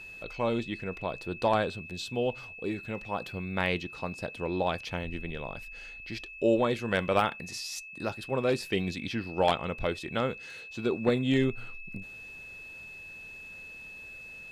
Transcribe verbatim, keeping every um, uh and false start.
clothes, you can apply it to a diet, something small, or you can apply it to a major concept or a life change within your life. Just always remember that. And it's like it's one of those things that you just write on a post-it note, so that when you